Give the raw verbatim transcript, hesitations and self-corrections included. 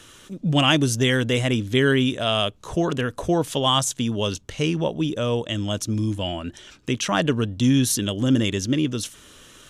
when I was there, they had a very uh, core, their core philosophy was pay what we owe and let's move on. They tried to reduce and eliminate as many of those